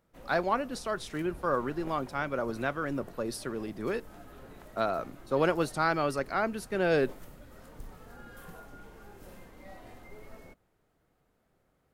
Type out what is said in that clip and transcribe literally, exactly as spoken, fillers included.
I wanted to start streaming for a really long time, but I was never in the place to really do it. Um, so when it was time, I was like, I'm just gonna